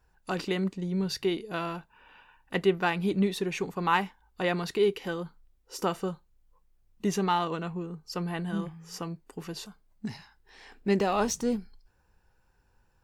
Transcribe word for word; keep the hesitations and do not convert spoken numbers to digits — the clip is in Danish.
og glemte lige måske, og at det var en helt ny situation for mig, og jeg måske ikke havde stoffet lige så meget under huden, som han havde mm. som professor. Ja. Men der er også det,